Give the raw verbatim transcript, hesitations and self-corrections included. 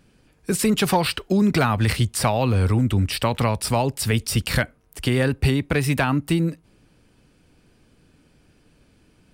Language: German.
Es sind schon fast unglaubliche Zahlen rund um die Stadtratswahl zu Wetzikon. Die G L P-Präsidentin